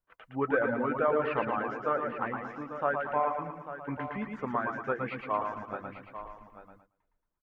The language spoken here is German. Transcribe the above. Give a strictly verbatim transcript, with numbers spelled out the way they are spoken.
wurde er moldauischer Meister im Einzelzeitfahren und Vizemeister im Straßenrennen.